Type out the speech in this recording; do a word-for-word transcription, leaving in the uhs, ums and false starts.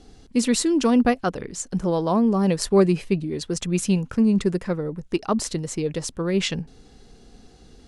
These were soon joined by others, until a long line of swarthy figures was to be seen clinging to the cover with the obstinacy of desperation.